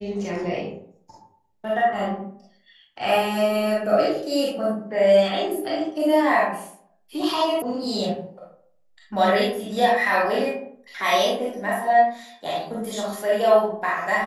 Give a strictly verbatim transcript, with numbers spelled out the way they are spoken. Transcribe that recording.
انتي عاملة ايه؟ ولا حاجة. أه بقولك كنت آه، عايز اسألك كده. في حاجة تكوني مريتي بيها وحولت حياتك مثلا، يعني كنت شخصية وبعدها